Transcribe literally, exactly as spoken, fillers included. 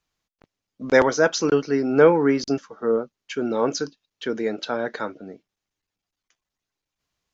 There was absolutely no reason for her to announce it to the entire company.